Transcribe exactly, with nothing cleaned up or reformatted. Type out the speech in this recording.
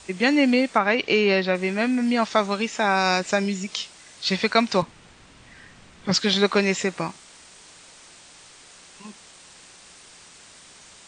J'ai bien aimé, pareil, et euh, j'avais même mis en favori sa, sa musique. J'ai fait comme toi, parce que je le connaissais pas.